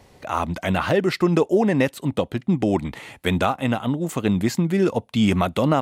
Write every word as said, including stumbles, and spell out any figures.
Abend eine halbe Stunde ohne Netz und doppelten Boden. Wenn da eine Anruferin wissen will, ob die Madonna